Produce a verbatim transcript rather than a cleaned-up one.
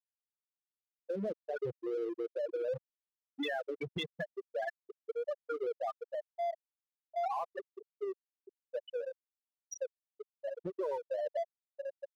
They don't tell us really good, by the way. Yeah, but we can't check the facts. They don't further about the fact that objects is such a, such a, we'll go over that.